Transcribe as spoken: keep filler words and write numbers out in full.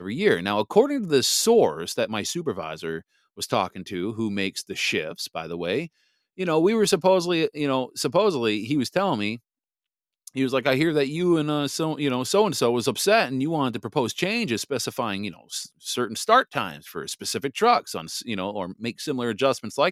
every year. Now, according to the source that my supervisor was talking to, who makes the shifts, by the way, you know, we were supposedly, you know, supposedly he was telling me, he was like, I hear that you and uh, so, you know, so-and-so was upset and you wanted to propose changes specifying, you know, s- certain start times for specific trucks on, s- you know, or make similar adjustments like